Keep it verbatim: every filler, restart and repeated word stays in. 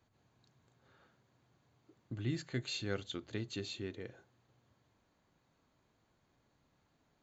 близко к сердцу третья серия